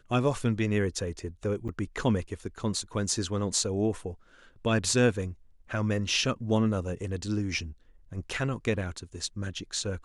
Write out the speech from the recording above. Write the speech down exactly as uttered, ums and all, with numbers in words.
I've often been irritated, though it would be comic if the consequences were not so awful, by observing how men shut one another in a delusion and cannot get out of this magic circle.